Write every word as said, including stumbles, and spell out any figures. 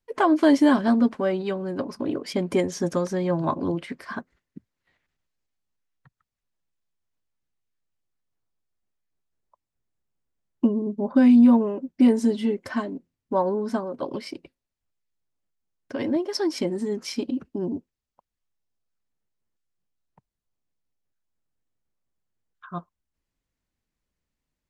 大部分现在好像都不会用那种什么有线电视，都是用网络去看。嗯，我会用电视去看网络上的东西。对，那应该算显示器。嗯，好。